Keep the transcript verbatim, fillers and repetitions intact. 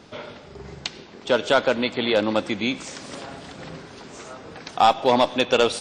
चर्चा करने के लिए अनुमति दी। आपको हम अपने तरफ